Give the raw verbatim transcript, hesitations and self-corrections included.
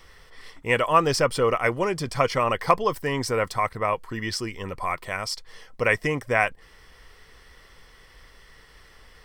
And on this episode, I wanted to touch on a couple of things that I've talked about previously in the podcast, but I think that